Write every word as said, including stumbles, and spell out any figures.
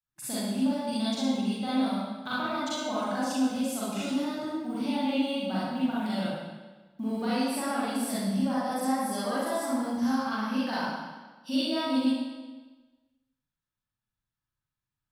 संधिवात दिनाच्या निमित्तानं आपण आजच्या पॉडकास्टमध्ये संशोधनातून पुढे आलेली एक बातमी पाहणार आहोत. मोबाईलचा आणि संधिवाताचा जवळचा संबंध आहे का? हे या निमित्त